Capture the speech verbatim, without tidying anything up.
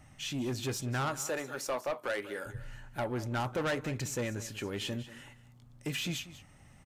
She is just not setting herself up right here. That was not the right thing to say in this situation. If she's